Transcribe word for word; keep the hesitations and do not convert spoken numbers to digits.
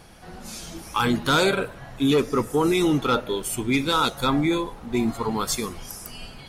Altair le propone un trato: su vida a cambio de información.